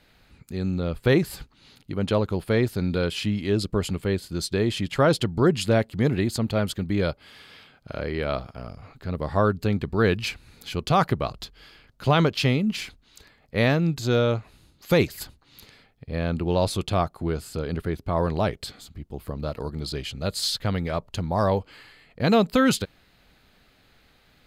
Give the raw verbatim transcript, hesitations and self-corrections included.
in uh, faith, evangelical faith, and uh, she is a person of faith to this day. She tries to bridge that community. Sometimes can be a, a uh, uh, kind of a hard thing to bridge. She'll talk about climate change and uh, faith. And we'll also talk with uh, Interfaith Power and Light, some people from that organization. That's coming up tomorrow and on Thursday.